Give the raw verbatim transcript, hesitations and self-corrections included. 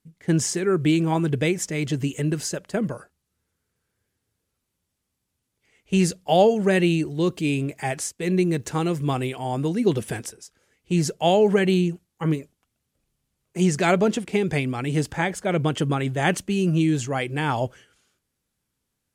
consider being on the debate stage at the end of September. He's already looking at spending a ton of money on the legal defenses. He's already, I mean, he's got a bunch of campaign money. His PAC's got a bunch of money that's being used right now